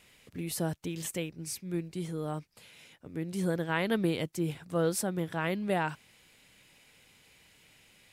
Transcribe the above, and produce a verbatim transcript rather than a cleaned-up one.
oplyser delstatens myndigheder. Og myndighederne regner med, at det voldsomme regnvejr